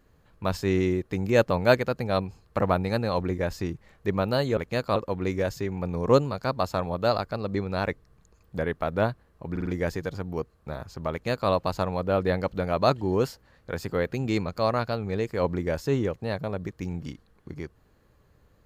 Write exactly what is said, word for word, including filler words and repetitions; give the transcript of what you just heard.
masih tinggi atau enggak, kita tinggal perbandingan dengan obligasi. Dimana yieldnya kalau obligasi menurun, maka pasar modal akan lebih menarik daripada obligasi tersebut. Nah, sebaliknya kalau pasar modal dianggap udah nggak bagus, resikonya tinggi, maka orang akan memilih ke obligasi, yieldnya akan lebih tinggi. Begitu.